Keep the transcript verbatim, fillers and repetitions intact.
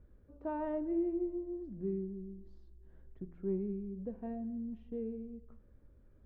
Time is this to trade the handshake